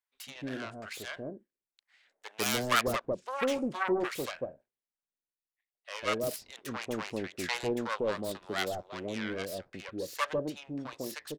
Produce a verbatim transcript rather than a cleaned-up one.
two point five percent. The Nasdaq's up forty-four percent. Hey, that's in twenty twenty-three, trailing twelve months for the last one year, S and P up seventeen point six